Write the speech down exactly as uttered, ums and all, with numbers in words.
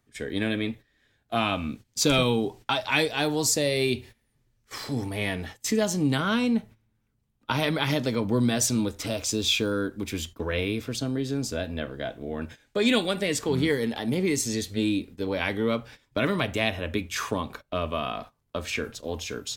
Sure. You know what I mean? Um, so I, I, I will say, oh man, two thousand nine, I had, I had like a We're Messing with Texas shirt, which was gray for some reason. So that never got worn. But you know, one thing that's cool here, and maybe this is just me, the way I grew up, but I remember my dad had a big trunk of, uh, of shirts, old shirts.